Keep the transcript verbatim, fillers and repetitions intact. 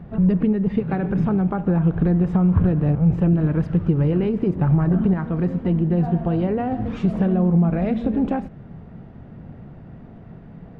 Depinde de fiecare persoană în parte dacă crede sau nu crede în semnele respective. Ele există, acum depinde dacă vrei să te ghidezi după ele și să le urmărești, atunci